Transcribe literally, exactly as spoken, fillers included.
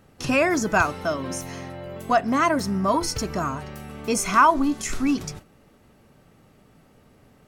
cares about those. What matters most to God is how we treat